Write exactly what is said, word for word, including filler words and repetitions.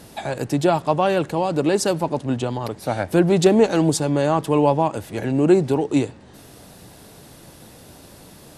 تجاه قضايا الكوادر ليس فقط بالجمارك، صحيح. بل بجميع المسميات والوظائف. يعني نريد رؤية